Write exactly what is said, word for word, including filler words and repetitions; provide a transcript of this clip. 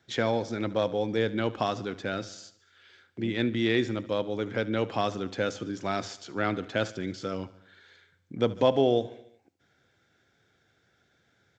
H L's in a bubble, and they had no positive tests. The N B A's in a bubble. They've had no positive tests for these last round of testing. So the bubble